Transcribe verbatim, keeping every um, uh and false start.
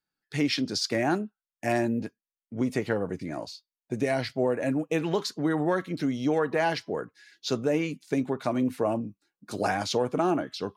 patient to scan, and we take care of everything else. The dashboard, and it looks, we're working through your dashboard. So they think we're coming from Glass Orthodontics or